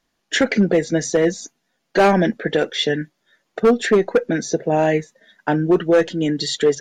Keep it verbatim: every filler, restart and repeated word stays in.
trucking businesses, garment production, poultry equipment supplies, and woodworking industries